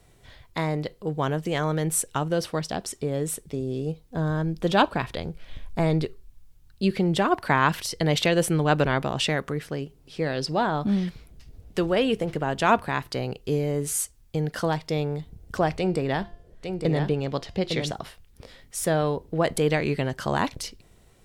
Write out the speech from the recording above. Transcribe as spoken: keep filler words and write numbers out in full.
And one of the elements of those four steps is the um, the job crafting. And you can job craft, and I share this in the webinar, but I'll share it briefly here as well. Mm. The way you think about job crafting is in collecting collecting data, data and then being able to pitch and yourself. Then... So what data are you going to collect?